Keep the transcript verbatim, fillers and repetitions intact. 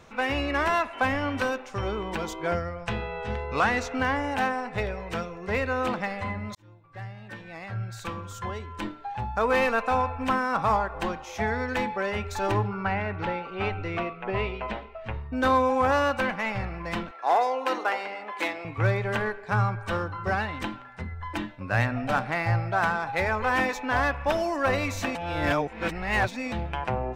Vain, I found the truest girl. Last night I held a little hand, so dainty and so sweet. Well, I thought my heart would surely break, so madly it did beat. No other hand in all the land can greater comfort bring than the hand I held last night for Racy Elton as he